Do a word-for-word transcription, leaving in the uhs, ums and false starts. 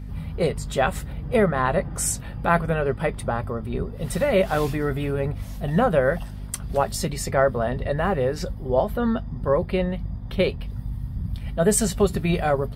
It's Jeff, Airmatics, back with another pipe tobacco review, and today I will be reviewing another Watch City cigar blend, and that is Waltham Broken Cake. Now this is supposed to be a